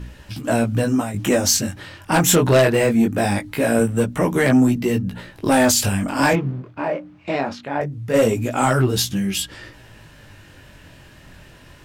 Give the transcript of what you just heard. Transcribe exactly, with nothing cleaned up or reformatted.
uh, been my guest. Uh, I'm so glad to have you back. Uh, the program we did last time, I, I ask, I beg our listeners